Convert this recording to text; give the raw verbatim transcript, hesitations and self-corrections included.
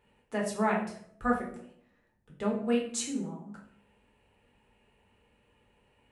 That's right, perfectly. But don't wait too long.